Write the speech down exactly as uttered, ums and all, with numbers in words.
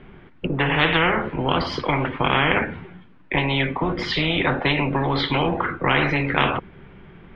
The header was on fire, and you could see a thin blue smoke rising up.